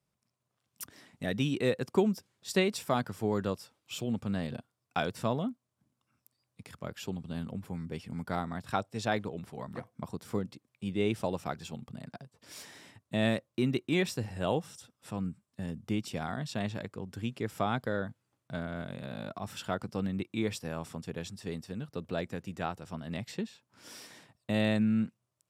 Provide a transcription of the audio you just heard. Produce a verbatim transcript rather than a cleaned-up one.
Ja, die, uh, het komt steeds vaker voor dat zonnepanelen uitvallen. Ik gebruik zonnepanelen en omvormen een beetje door elkaar, maar het, gaat, het is eigenlijk de omvormer. Ja. Maar goed, voor het idee vallen vaak de zonnepanelen uit. Uh, in de eerste helft van uh, dit jaar zijn ze eigenlijk al drie keer vaker uh, afgeschakeld dan in de eerste helft van tweeduizend tweeëntwintig. Dat blijkt uit die data van Enexis. En